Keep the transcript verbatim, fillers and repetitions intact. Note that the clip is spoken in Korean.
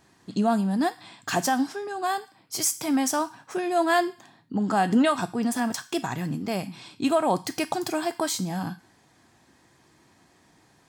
이왕이면은 가장 훌륭한 시스템에서 훌륭한 뭔가 능력을 갖고 있는 사람을 찾기 마련인데 이거를 어떻게 컨트롤할 것이냐.